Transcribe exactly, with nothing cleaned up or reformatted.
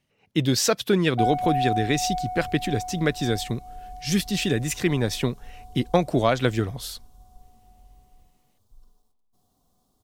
et de s'abstenir de reproduire des récits qui perpétuent la stigmatisation, justifient la discrimination et encouragent la violence.